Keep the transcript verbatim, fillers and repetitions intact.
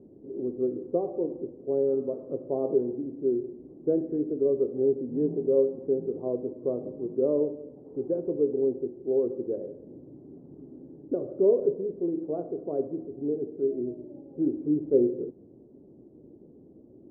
It was very thoughtful, this plan by a father in Jesus centuries ago, the community years ago, in terms of how this process would go. So that's what we're going to explore today. Now, scholars usually classify Jesus' ministry through three phases.